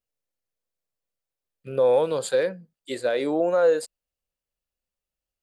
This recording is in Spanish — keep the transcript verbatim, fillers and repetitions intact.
No, no sé. Quizá hay una de